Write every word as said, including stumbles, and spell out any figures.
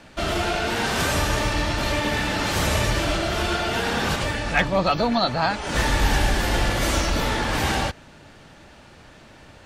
Ecco, cosa, dove è andata?